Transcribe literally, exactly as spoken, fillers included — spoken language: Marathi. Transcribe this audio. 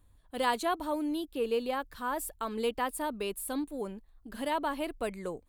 राजाभाऊंनी केलेल्या खास आमलेटाचा बेत संपवून घराबाहेर पडलो.